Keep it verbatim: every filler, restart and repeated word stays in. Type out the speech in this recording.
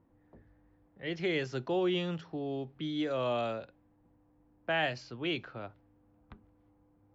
It is going to be a bad week.